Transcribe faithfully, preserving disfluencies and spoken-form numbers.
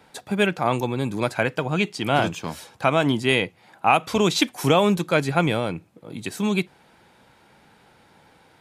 패배를 당한 거면은 누구나 잘했다고 하겠지만 그렇죠. 다만 이제 앞으로 십구 라운드까지 하면 이제 스무 개